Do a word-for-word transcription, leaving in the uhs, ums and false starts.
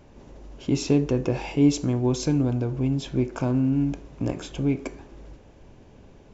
he said that the haze may worsen when the winds weaken next week